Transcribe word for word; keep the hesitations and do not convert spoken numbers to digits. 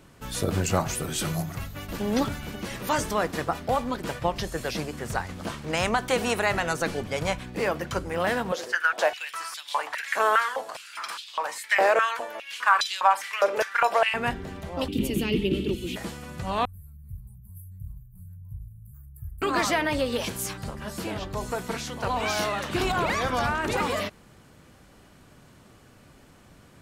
Sad mi je žao što nisam umro. Vas dvoje treba odmah da počnete da živite zajedno. Nemate vi vremena za gubljenje. Vi ovde kod Milena možete da očekujete samo i krkalu, kolesterol, kardiovaskularne probleme. Mikić je zaljubljen u drugu ženu. Druga žena je Jeca. Koliko je pršuta piše.